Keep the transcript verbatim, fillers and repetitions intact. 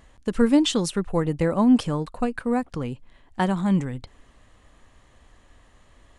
The provincials reported their own killed quite correctly, at a hundred.